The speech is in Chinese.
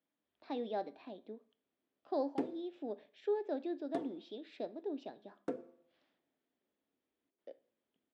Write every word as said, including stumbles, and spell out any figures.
他又要的太多，口红、衣服，说走就走的旅行，什么都想要。呃，